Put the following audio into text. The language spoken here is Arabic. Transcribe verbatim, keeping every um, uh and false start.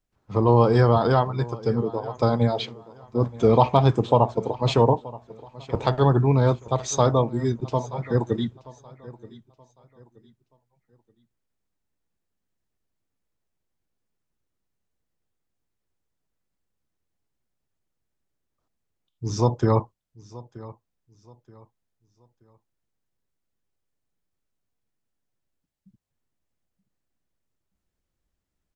فاللي هو ايه يا ايه يا عم اللي انت بتعمله ده؟ هو انت يعني عشان الواد راح ناحيه الفرح فتروح ماشي وراه؟ كانت حاجه مجنونه يا انت عارف الصعايده وبيجي بيطلع منهم حاجات غريبه. بالظبط يا